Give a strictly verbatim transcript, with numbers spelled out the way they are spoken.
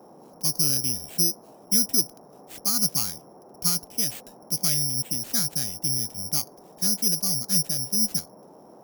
包括了脸书、YouTube、Spotify、Podcast， 都欢迎您去下载订阅频道，还要记得帮我们按赞分享。